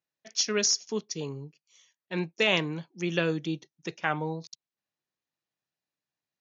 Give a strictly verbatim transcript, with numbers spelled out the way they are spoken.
treacherous footing and then reloaded the camels.